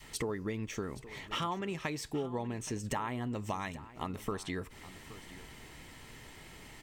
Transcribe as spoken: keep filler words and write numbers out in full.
story ring true? How many high school romances die on the vine on the first year of